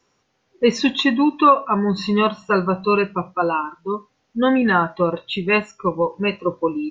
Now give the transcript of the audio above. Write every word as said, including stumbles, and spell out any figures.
È succeduto a monsignor Salvatore Pappalardo, nominato arcivescovo metropolita